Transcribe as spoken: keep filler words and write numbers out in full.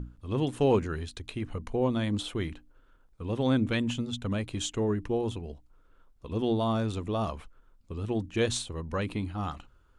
the little forgeries to keep her poor name sweet, the little inventions to make his story plausible, the little lies of love, the little jests of a breaking heart.